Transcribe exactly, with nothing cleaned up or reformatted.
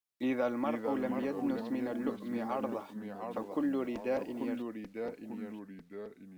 إذا المرء لم يدنس من اللؤم عرضه فكل رداء يرتجف